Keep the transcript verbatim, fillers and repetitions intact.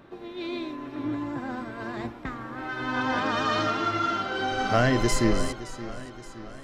Hi, this is